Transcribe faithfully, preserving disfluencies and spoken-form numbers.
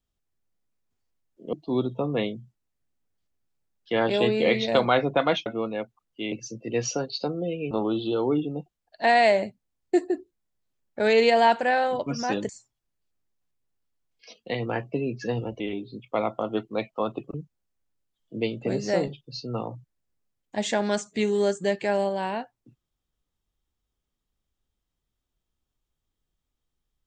Futuro também. Que eu Eu achei que acho que é o iria. mais até mais fácil, né? Porque isso é interessante também, tecnologia hoje, né? É, eu iria lá E pra você? Matrix. É, Matrix, é, Matrix. A gente parar pra ver como é que estão a tecnologia. Bem Pois é. interessante, por sinal. Achar umas pílulas daquela lá.